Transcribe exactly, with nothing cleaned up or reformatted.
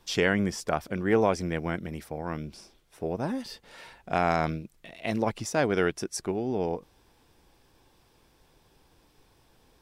sharing this stuff and realising there weren't many forums for that. Um, and like you say, whether it's at school or